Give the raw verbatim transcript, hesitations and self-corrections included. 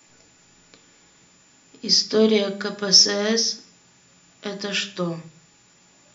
история кпсс это что